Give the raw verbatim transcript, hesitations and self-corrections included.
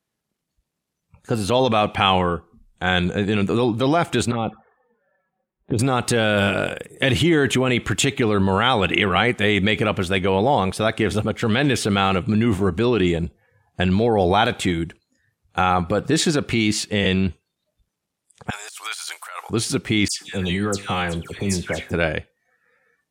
because it's all about power. And you know, the, the left is not does not uh, adhere to any particular morality, right? They make it up as they go along. So that gives them a tremendous amount of maneuverability and and moral latitude. Uh, but this is a piece in, and this, this is incredible. This is a piece in the New York Times opinion check today.